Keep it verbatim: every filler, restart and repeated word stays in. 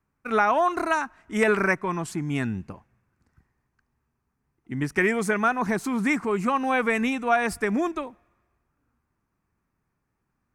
la honra y el reconocimiento. Y mis queridos hermanos, Jesús dijo: yo no he venido a este mundo